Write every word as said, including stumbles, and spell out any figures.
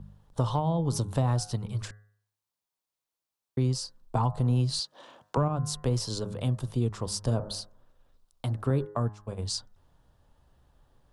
The hall was vast and intricate, balconies, broad spaces of amphitheatral steps, and great archways.